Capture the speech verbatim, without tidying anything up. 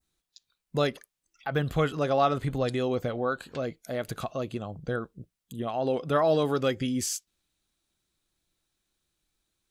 like I've been pushed, like a lot of the people I deal with at work, like I have to call, like, you know, they're, you know, all over, they're all over like the East